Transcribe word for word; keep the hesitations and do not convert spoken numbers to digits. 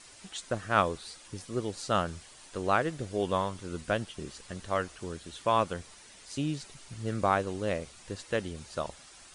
reached the house, his little son, delighted to hold on to the benches and totter towards his father, seized him by the leg to steady himself.